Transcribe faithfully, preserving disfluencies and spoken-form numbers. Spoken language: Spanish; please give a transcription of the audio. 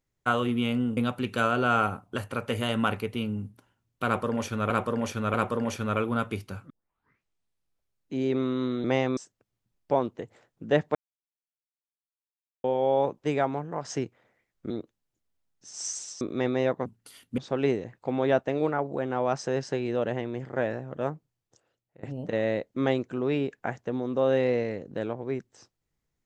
y bien, bien aplicada la, la estrategia de marketing para Ok. promocionar, para promocionar, para promocionar alguna pista. Y mm, me ponte. Después, o digámoslo así, mm, s- me medio consolide. Como ya tengo una buena base de seguidores en mis redes, ¿verdad? Ujú. Este, me incluí a este mundo de, de los beats.